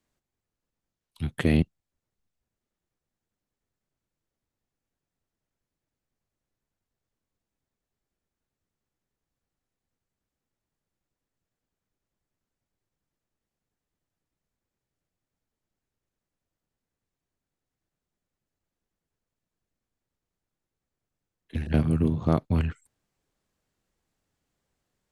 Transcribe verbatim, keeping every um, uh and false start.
Ok. La bruja o el...